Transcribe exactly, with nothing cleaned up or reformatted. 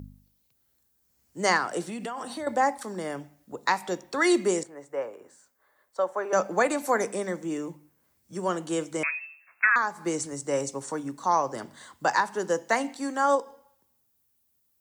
Now, if you don't hear back from them after three business days, so for your waiting for the interview, you want to give them five business days before you call them. But after the thank you note,